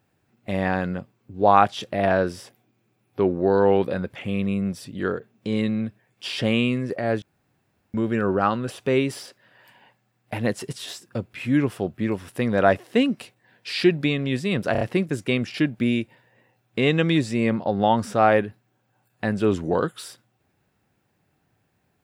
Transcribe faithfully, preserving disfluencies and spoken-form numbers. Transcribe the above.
and watch as the world and the paintings you're in change as you're moving around the space. And it's it's just a beautiful, beautiful thing that I think should be in museums. I think this game should be in a museum alongside Enzo's works.